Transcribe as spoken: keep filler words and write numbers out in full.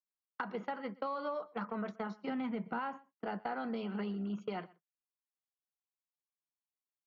A pesar de todo, las conversaciones de paz trataron de reiniciar.